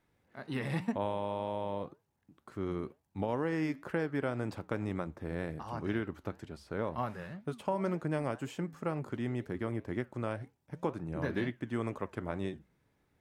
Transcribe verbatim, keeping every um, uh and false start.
아, 예. 어, 그 머레이 크랩이라는 작가님한테 아, 좀 네. 의뢰를 부탁드렸어요. 아, 네. 그래서 처음에는 그냥 아주 심플한 그림이 배경이 되겠구나 했거든요. 네네. 리릭 비디오는 그렇게 많이